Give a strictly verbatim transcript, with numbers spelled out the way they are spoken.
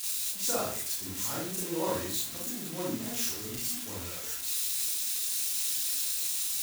Besides, in hiding minorities, nothing is more natural than one another.